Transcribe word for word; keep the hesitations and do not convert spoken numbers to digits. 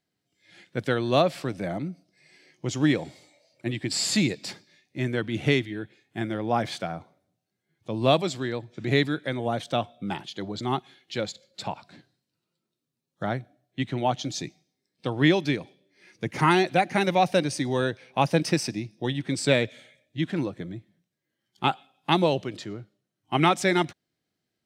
that their love for them was real, and you could see it in their behavior and their lifestyle. The love was real, the behavior and the lifestyle matched. It was not just talk, right? You can watch and see. The real deal. The kind, that kind of authenticity where, authenticity where you can say, you can look at me. I, I'm open to it. I'm not saying I'm